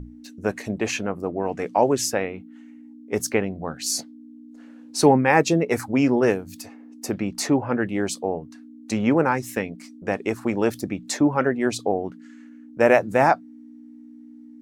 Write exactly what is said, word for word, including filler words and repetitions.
the condition of the world, they always say it's getting worse. So imagine if we lived to be two hundred years old. Do you and I think that if we live to be two hundred years old, that at that